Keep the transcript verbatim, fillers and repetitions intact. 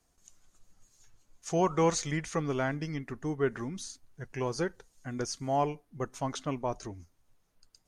Four doors lead from the landing into two bedrooms, a closet, and a small but functional bathroom.